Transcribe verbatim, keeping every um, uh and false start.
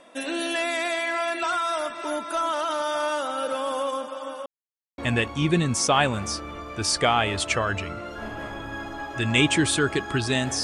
And that even in silence, the sky is charging. The Nature Circuit presents